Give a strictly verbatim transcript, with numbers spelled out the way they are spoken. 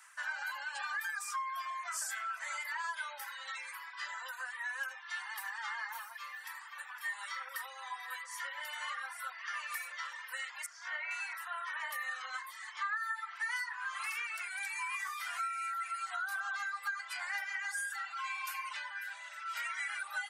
Something I don't really heard about, but now you're always there for me. When you say forever, I'll believe. Baby, you're my destiny. You and